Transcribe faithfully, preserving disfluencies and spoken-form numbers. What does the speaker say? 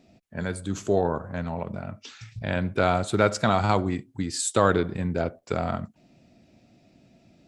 and let's do four and all of that. And uh, so that's kind of how we we started in that uh,